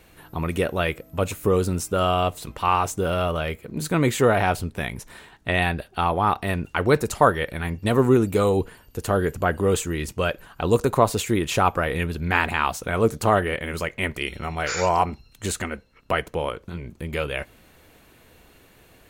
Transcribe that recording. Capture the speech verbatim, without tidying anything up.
I'm gonna get like a bunch of frozen stuff, some pasta. Like I'm just gonna make sure I have some things. And uh, wow, and I went to Target, and I never really go to Target to buy groceries, but I looked across the street at ShopRite, and it was Madhouse, and I looked at Target, and it was like empty, and I'm like, well, I'm just gonna bite the bullet and, and go there.